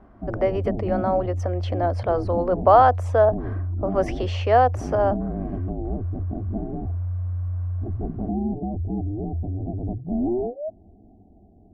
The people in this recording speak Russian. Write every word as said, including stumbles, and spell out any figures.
Когда видят ее на улице, начинают сразу улыбаться, восхищаться.